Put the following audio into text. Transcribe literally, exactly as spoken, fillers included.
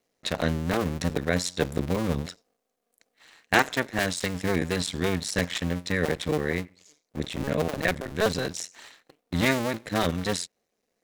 to unknown to the rest of the world. After passing through this rude section of territory, which no one ever visits, you would come to